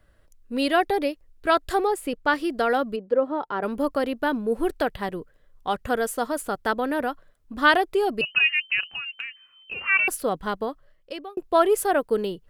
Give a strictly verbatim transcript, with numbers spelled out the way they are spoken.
ମିରଟରେ ପ୍ରଥମ ସିପାହୀ ଦଳ ବିଦ୍ରୋହ ଆରମ୍ଭ କରିବା ମୁହୂର୍ତ୍ତଠାରୁ ଅଠରଶହ ସତାବନର ଭାରତୀୟ ସ୍ୱଭାବ ଏବଂ ପରିସରକୁ ନେଇ